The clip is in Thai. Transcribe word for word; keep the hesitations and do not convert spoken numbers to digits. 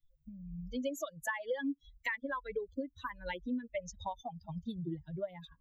จริงๆสนใจเรื่องการที่เราไปดูพืชพันธุ์อะไรที่มันเป็นเฉพาะของท้องถิ่นอยู่แล้วด้วยอะค่ะ